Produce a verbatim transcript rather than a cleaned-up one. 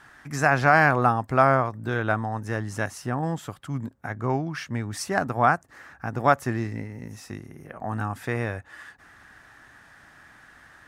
exagère l'ampleur de la mondialisation, surtout à gauche, mais aussi à droite. À droite, c'est les, c'est, on en fait... Euh,